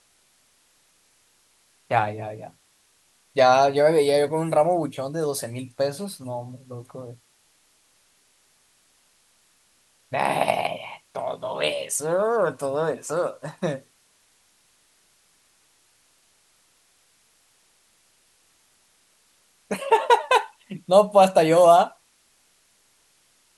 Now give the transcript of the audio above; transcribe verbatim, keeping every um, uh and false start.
Ya, ya, ya. Ya, yo me veía yo con un ramo buchón de doce mil pesos. No, hombre, loco. Eh, todo eso, todo eso. No, pues hasta yo, ¿ah?